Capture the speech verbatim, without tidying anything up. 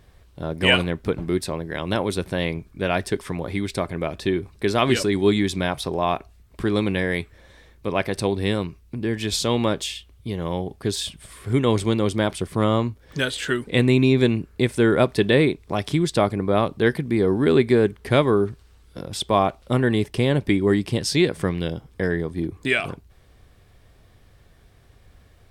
uh, going yeah. in there putting boots on the ground. That was a thing that I took from what he was talking about too, because obviously yep. we'll use maps a lot, preliminary, but like I told him, there's just so much, you know, because who knows when those maps are from. That's true. And then even if they're up to date, like he was talking about, there could be a really good cover uh, spot underneath canopy where you can't see it from the aerial view. Yeah. But,